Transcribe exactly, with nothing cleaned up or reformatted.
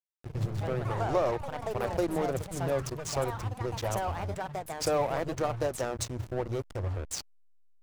because it was very, very low. When I played more than a few notes, it started to glitch out. So I had to drop that down to forty-eight kilohertz.